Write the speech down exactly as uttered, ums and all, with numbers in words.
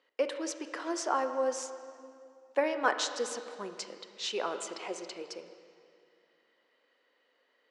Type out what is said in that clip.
It was because I was very much disappointed, she answered, hesitating.